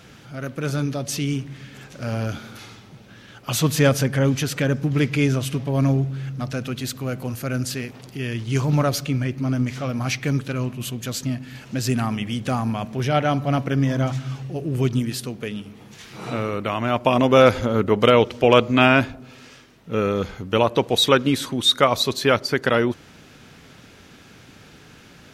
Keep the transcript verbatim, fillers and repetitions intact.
reprezentací Asociace krajů České republiky, zastupovanou na této tiskové konferenci jihomoravským hejtmanem Michalem Haškem, kterého tu současně mezi námi vítám a požádám pana premiéra o úvodní vystoupení. Dámy a pánové, dobré odpoledne. Byla to poslední schůzka Asociace krajů.